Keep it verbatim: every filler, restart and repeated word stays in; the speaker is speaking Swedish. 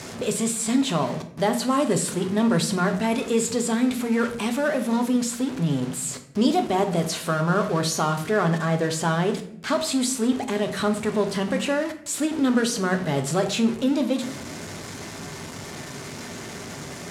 is essential. That's why the Sleep Number Smart Bed is designed for your ever-evolving sleep needs. Need a bed that's firmer or softer on either side? Helps you sleep at a comfortable temperature? Sleep Number Smart Beds let you individually